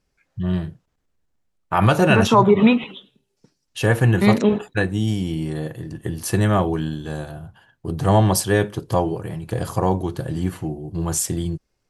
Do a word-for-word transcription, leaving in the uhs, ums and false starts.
امم عامة انا بس هو شايف بيرميك. شايف ان الفترة مم. الأخيرة دي ال- السينما وال والدراما المصرية بتتطور، يعني كإخراج وتأليف وممثلين.